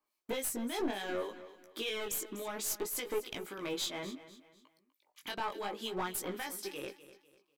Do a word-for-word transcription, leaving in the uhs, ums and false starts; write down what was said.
This memo gives more specific information about what he wants investigated.